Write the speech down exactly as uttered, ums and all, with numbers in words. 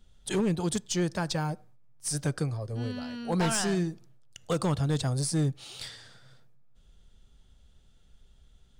永远都我就觉得大家值得更好的未来。嗯、我每次我也跟我团队讲，就是